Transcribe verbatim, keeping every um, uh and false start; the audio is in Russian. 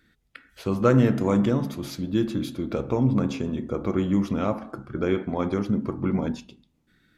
Создание этого агентства свидетельствует о том значении, которое Южная Африка придает молодежной проблематике.